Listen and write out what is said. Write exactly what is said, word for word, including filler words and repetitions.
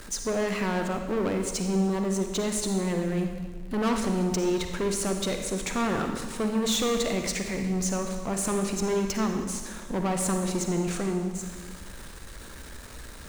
These were, however, always to him matters of jest and raillery, and often, indeed, proved subjects of triumph, for he was sure to extricate himself by some of his many talents, or by some of his many friends.